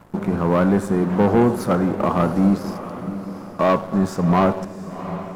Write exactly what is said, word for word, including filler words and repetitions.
के हवाले से बहुत सारी अहादीस आपने समाअत